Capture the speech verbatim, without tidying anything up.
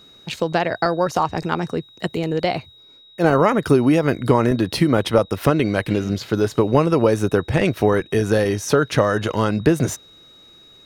feel better, are worse off economically at the end of the day. And ironically, we haven't gone into too much about the funding mechanisms for this, but one of the ways that they're paying for it is a surcharge on business.